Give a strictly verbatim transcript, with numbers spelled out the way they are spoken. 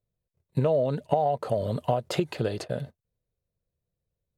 Non-Archon articulator.